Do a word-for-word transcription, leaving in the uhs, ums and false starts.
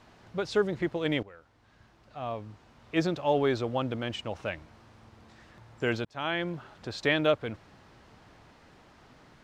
But serving people anywhere uh, isn't always a one-dimensional thing. There's a time to stand up and